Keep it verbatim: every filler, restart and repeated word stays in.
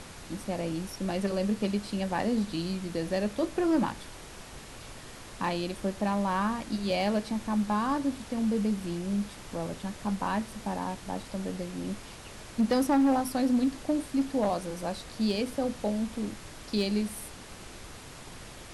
Não sei se era isso, mas eu lembro que ele tinha várias dívidas, era todo problemático. Aí ele foi pra lá e ela tinha acabado de ter um bebezinho, tipo, ela tinha acabado de separar, acabado de ter um bebezinho. Então são relações muito conflituosas. Acho que esse é o ponto que eles